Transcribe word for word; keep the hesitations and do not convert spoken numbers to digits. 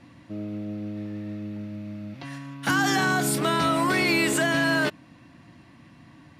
I lost my reason.